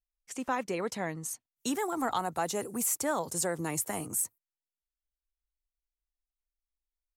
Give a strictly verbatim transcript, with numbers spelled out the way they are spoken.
sixty-five day returns. Even when we're on a budget, we still deserve nice things.